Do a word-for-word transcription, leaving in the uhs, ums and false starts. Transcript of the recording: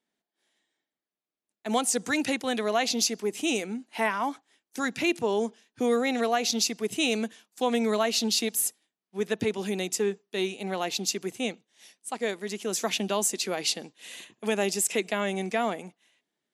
and wants to bring people into relationship with him. How? Through people who are in relationship with him, forming relationships with the people who need to be in relationship with him. It's like a ridiculous Russian doll situation where they just keep going and going.